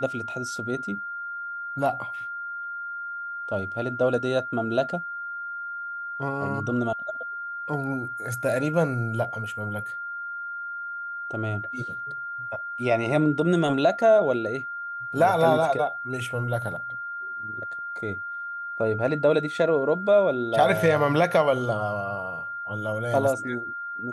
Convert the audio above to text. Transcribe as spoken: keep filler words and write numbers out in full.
ده في الاتحاد السوفيتي؟ لا. طيب هل الدولة ديت مملكة أو من ضمن مم. مملكة؟ أم- تقريبا لا، مش مملكة. تمام. تقريبا. يعني هي من ضمن مملكة ولا إيه؟ أنا لا لا بتكلم في لا كده. لا، مش مملكة، لا. مملكة، أوكي. طيب هل الدولة دي في شرق أوروبا مش عارف هي ولا؟ مملكة ولا ولا ولاية خلاص. مثلا.